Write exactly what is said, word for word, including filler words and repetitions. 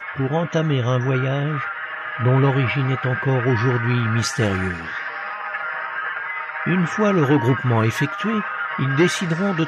pour entamer un voyage dont l'origine est encore aujourd'hui mystérieuse. Une fois le regroupement effectué, ils décideront de